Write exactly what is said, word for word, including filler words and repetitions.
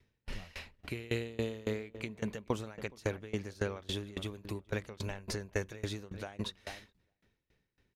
que, que intentem posar aquest servei des de la regió de joventut perquè els nens entre tres i dotze anys